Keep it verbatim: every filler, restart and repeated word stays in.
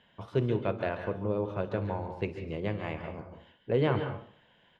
ขึ้นอยู่กับแต่ละคนด้วยว่าเขาจะมองสิ่งสิ่งนี้ยังไงครับผมและอย่าง